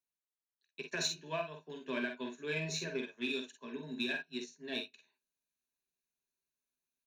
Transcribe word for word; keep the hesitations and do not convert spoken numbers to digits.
Está situado junto a la confluencia de los ríos Columbia y Snake.